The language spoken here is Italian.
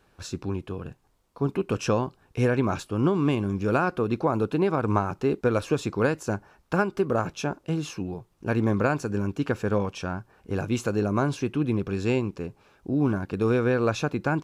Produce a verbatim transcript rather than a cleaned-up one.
punitore. Con tutto ciò era rimasto non meno inviolato di quando teneva armate per la sua sicurezza tante braccia e il suo. La rimembranza dell'antica ferocia e la vista della mansuetudine presente, una che doveva aver lasciati tanti